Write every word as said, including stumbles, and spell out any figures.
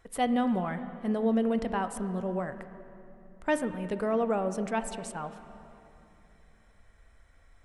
but said no more, and the woman went about some little work. Presently the girl arose and dressed herself,